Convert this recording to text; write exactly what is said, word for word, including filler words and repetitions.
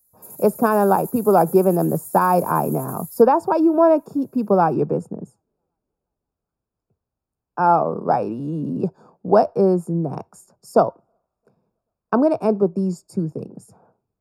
It's kind of like people are giving them the side eye now. So that's why you want to keep people out of your business. All righty. What is next? So I'm going to end with these two things.